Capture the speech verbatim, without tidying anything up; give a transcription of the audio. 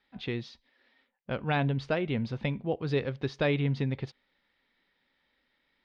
matches at random stadiums. I think, what was it, of the stadiums in the